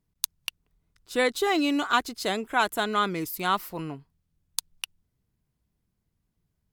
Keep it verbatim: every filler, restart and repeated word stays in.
Kyerɛkyerɛni no akyekyɛ nkrataa no ama asuafo no.